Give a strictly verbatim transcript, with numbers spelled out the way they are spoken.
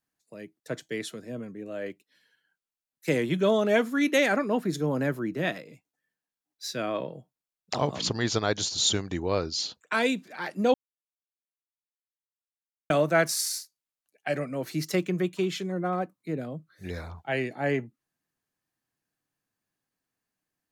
like touch base with him and be like, okay, are you going every day? I don't know if he's going every day. So, oh, um, for some reason I just assumed he was. I, I no, no, that's, I don't know if he's taking vacation or not, you know. Yeah. I, I,